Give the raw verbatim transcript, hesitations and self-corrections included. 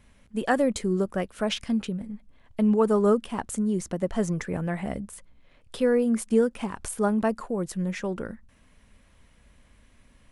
The other two looked like fresh countrymen, and wore the low caps in use by the peasantry on their heads, carrying steel caps slung by cords from their shoulder.